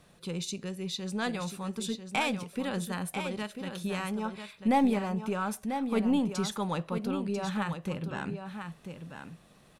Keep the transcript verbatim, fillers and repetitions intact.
is igaz, és ez nagyon fontos, hogy egy piros zászló vagy redflag hiánya nem jelenti azt, hogy nincs is komoly patológia a háttérben.